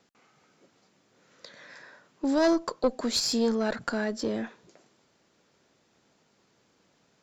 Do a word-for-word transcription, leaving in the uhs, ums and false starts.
волк укусил аркадия